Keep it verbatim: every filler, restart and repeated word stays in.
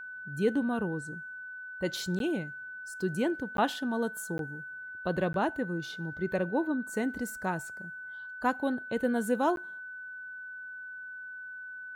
Деду Морозу. Точнее, студенту Паше Молодцову, подрабатывающему при торговом центре «Сказка». Как он это называл,